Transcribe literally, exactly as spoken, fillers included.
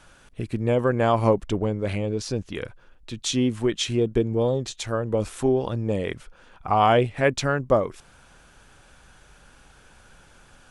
He could never now hope to win the hand of Cynthia, to achieve which he had been willing to turn both fool and knave. I had turned both.